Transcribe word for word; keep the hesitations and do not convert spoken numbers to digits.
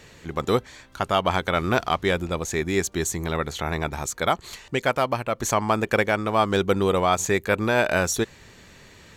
පිළිබඳව කතා බහ කරන්න අපි අද දවසේදී S B S සිංහල වැඩසටහනෙන් අදහස් කරා. මේ කතා බහට අපි සම්බන්ධ කරගන්නවා මෙල්බන් නුවර වාසය කරන